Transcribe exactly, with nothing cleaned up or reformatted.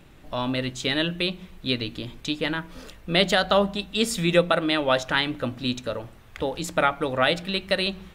और मेरे चैनल पे, ये देखिए, ठीक है ना। मैं चाहता हूँ कि इस वीडियो पर मैं वॉच टाइम कंप्लीट करूँ, तो इस पर आप लोग राइट क्लिक करें,